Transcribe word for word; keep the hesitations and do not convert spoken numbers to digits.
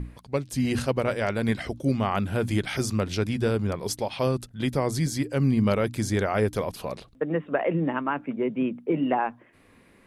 أقبلت خبر إعلان الحكومة عن هذه الحزمة الجديدة من الإصلاحات لتعزيز أمن مراكز رعاية الأطفال. بالنسبة لنا ما في جديد إلا